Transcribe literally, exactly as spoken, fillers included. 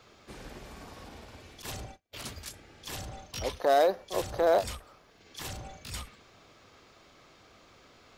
Okay, okay.